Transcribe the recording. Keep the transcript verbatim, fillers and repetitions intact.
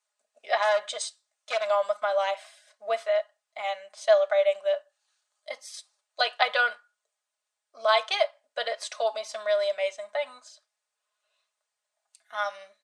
uh, just getting on with my life with it and celebrating that it's, like, I don't like it, but it's taught me some really amazing things. Um,